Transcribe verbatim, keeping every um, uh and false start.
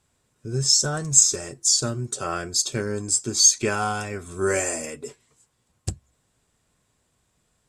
The sunset sometimes turns the sky red.